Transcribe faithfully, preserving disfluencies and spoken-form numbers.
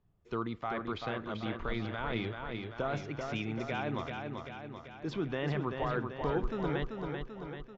thirty-five percent of the appraised value, thus exceeding the guideline. This would then have required both of the